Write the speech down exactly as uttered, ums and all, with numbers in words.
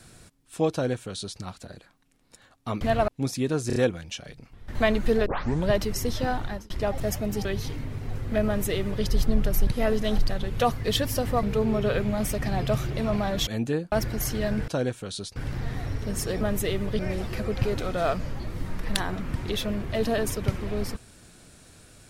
Vorteile versus Nachteile. Am Ende muss jeder selber entscheiden. Ich meine, die Pille ist relativ sicher. Also ich glaube, dass man sich durch, wenn man sie eben richtig nimmt, dass ich, ja, also ich denke, dadurch doch geschützt davor, dumm oder irgendwas, da kann halt doch immer mal am Ende was passieren. Vorteile versus dass irgendwann sie eben irgendwie kaputt geht oder, keine Ahnung, eh schon älter ist oder größer.